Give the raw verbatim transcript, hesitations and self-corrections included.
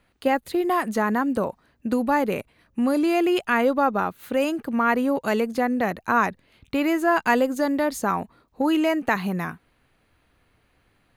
ᱠᱮᱛᱷᱨᱤᱱ ᱟᱜ ᱡᱟᱱᱟᱢ ᱫᱚ ᱫᱩᱵᱟᱭ ᱨᱮ ᱢᱟᱞᱭᱟᱞᱤ ᱟᱭᱳᱼᱵᱟᱵᱟ ᱯᱷᱨᱮᱱᱠ ᱢᱟᱨᱤᱭᱚ ᱟᱞᱮᱠᱡᱟᱱᱰᱟᱨ ᱟᱨ ᱴᱮᱨᱮᱥᱟ ᱟᱞᱮᱠᱡᱟᱱᱰᱟᱨ ᱥᱟᱣ ᱦᱩᱭ ᱞᱮᱱ ᱛᱟᱦᱮᱱᱟ ᱾